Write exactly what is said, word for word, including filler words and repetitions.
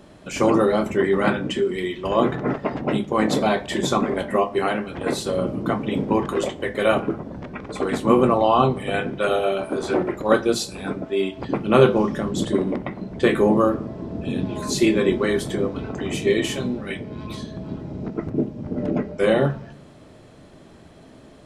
the shoulder after he ran into a log. He points back to something that dropped behind him, and this uh, accompanying boat goes to pick it up. So he's moving along, and uh, as I record this, and the another boat comes to take over, and you can see that he waves to him in appreciation right there.